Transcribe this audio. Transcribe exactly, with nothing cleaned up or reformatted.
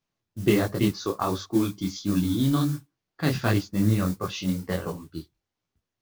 Beatrico aŭskultis Juliinon kaj faris nenion por ŝin interrompi.